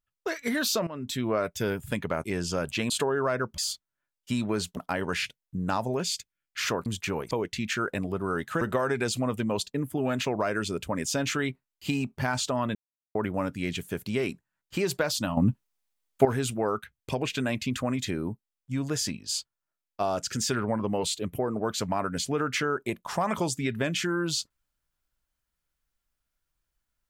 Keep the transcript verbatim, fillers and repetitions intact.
Here's someone to uh, to think about is uh, James Storywriter. He was an Irish novelist, short Joyce, poet, teacher, and literary critic. Regarded as one of the most influential writers of the twentieth century, he passed on in forty-one at the age of fifty-eight. He is best known for his work, published in nineteen twenty-two, Ulysses. Uh, it's considered one of the most important works of modernist literature. It chronicles the adventures